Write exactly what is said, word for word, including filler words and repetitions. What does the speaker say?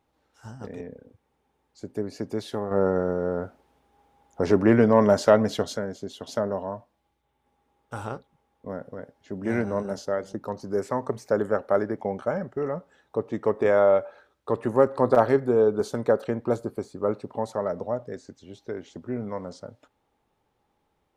Ah, ok. Et c'était, c'était sur... euh, enfin, j'ai oublié le nom de la salle, mais sur Saint, c'est sur Saint-Laurent. Ah, ah. Ouais, ouais. J'ai oublié le nom de la Euh, salle. C'est quand tu descends, comme si tu allais vers Palais des Congrès, un peu, là. Quand tu, quand t'es à- quand tu vois, quand tu arrives de, de Sainte-Catherine, place de festival, tu prends sur la droite et c'était juste, euh, je sais plus le nom de la salle.